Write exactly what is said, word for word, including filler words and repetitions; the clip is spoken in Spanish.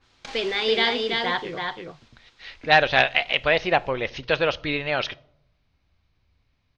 Pena ir a visitarlo. Claro, o sea, eh, puedes ir a pueblecitos de los Pirineos